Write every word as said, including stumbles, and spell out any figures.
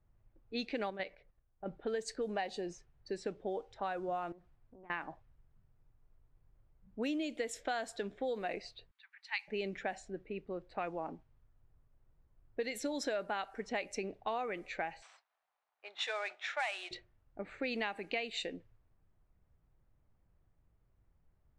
economic and political measures to support Taiwan now. We need this first and foremost to protect the interests of the people of Taiwan. But it's also about protecting our interests, ensuring trade and free navigation.